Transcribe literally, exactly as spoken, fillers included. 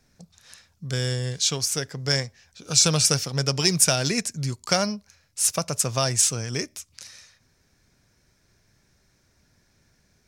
שעוסק ב... שם הספר, מדברים צהלית, דיוקן, שפת הצבא הישראלית.